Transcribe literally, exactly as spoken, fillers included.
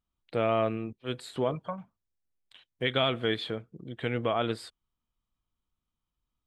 Dann willst du anfangen? Egal welche. Wir können über alles.